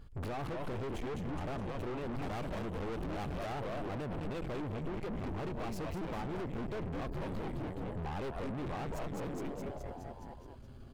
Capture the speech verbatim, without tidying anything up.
ગ્રાહક કહે છે, મારા મિત્રોને ખરાબ અનુભવો થયા હતા અને મને કહ્યું હતું કે તમારી પાસેથી પાણીનું ફિલ્ટર ન થવું. મારે તેમની વાત સાંભળવી.